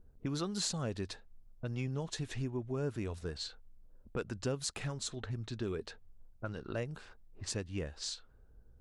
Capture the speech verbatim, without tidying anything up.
He was undecided and knew not if he were worthy of this, but the doves counselled him to do it, and at length he said yes.